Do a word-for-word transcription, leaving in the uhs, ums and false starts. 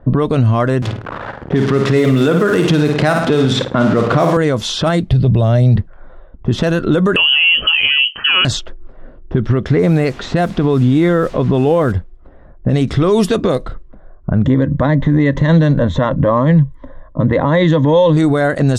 brokenhearted, to proclaim liberty to the captives and recovery of sight to the blind, to set at liberty to proclaim the acceptable year of the Lord. Then he closed the book and gave it back to the attendant and sat down, and the eyes of all who were in the